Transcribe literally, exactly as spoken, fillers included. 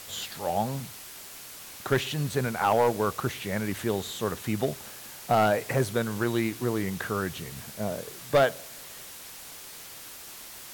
strong Christians in an hour where Christianity feels sort of feeble uh, has been really, really encouraging. Uh, but